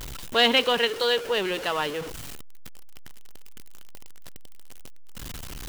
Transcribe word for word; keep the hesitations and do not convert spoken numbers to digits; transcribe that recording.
Puedes recorrer todo el pueblo, el caballo.